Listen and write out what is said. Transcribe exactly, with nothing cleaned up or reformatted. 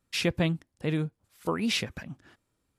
shipping. They do free shipping.